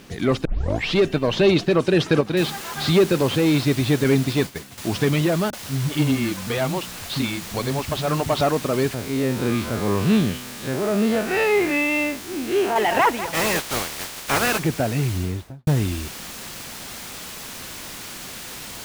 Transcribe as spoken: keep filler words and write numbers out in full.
Los siete dos seis, cero tres cero tres, siete dos seis, diecisiete veintisiete. Usted me llama y veamos si podemos pasar o no pasar otra vez aquella entrevista con los niños. Seguro niñas. A la radio. Esto es. A ver qué tal, ¿eh? ¿Estás ahí?